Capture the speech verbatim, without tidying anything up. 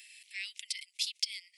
I opened it and peeped in.